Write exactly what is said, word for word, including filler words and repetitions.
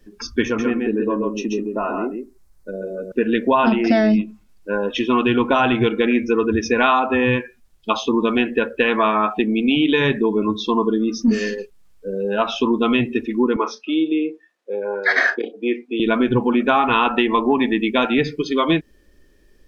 specialmente le donne occidentali, eh, per le quali okay. eh, ci sono dei locali che organizzano delle serate assolutamente a tema femminile, dove non sono previste eh, assolutamente figure maschili. Eh, per dirti, la metropolitana ha dei vagoni dedicati esclusivamente